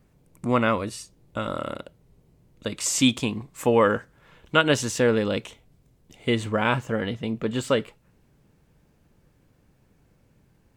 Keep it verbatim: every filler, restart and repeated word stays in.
when I was uh, like seeking for, not necessarily like his wrath or anything, but just like